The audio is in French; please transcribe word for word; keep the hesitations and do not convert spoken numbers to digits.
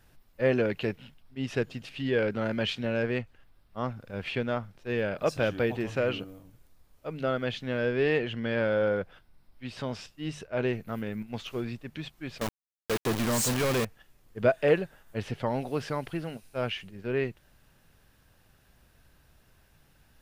Elle euh, qui a mis sa petite fille euh, dans la machine à laver. Hein, euh, Fiona, tu sais, euh, hop, Ça, elle a j'ai pas pas été entendu. sage. euh, Hop, dans la machine à laver, je mets euh, puissance six. Allez, non mais monstruosité plus plus. Hein. T'as dû l'entendre hurler. Et bah elle, elle s'est fait engrosser en prison. Ça, je suis désolé.